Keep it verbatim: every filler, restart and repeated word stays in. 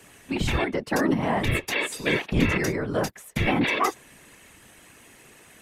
Be sure to turn heads. Sleek interior looks. Fantastic.